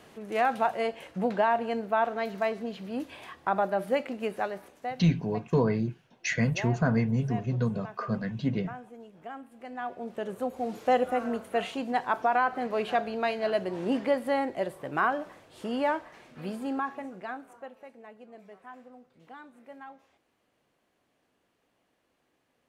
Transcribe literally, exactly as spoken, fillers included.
帝国作为全球范围民主运动的可能地点。